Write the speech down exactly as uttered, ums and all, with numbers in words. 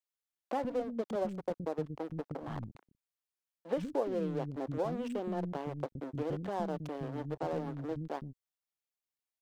Tak więc zaczęła szukać korzystańców Marty. Wyszło jej jak na dłoni, że Marta jako spółdzielka, a raczej nazywała ją w myślach